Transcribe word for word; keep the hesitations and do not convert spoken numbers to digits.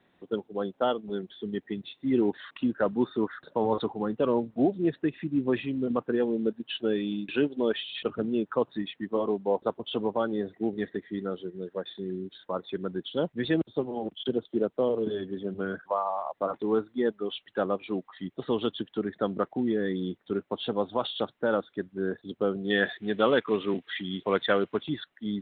potem humanitarnym, w sumie pięć tirów, kilka busów z pomocą humanitarną. Głównie w tej chwili wozimy materiały medyczne i żywność, trochę mniej kocy i śpiworu, bo zapotrzebowanie jest głównie w tej chwili na żywność właśnie i wsparcie medyczne. Wieziemy ze sobą trzy respiratory, wieziemy dwa aparaty U S G do szpitala w Żółkwi. To są rzeczy, których tam brakuje i których potrzeba, zwłaszcza teraz, kiedy zupełnie niedaleko Żółkwi poleciały pociski